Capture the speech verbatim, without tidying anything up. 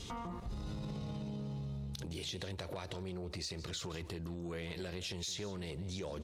dieci e trentaquattro minuti, sempre su Rete due, la recensione di oggi